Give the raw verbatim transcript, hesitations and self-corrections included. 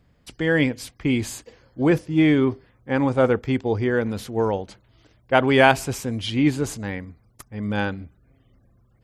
experience peace with you and with other people here in this world. God, we ask this in Jesus' name. Amen.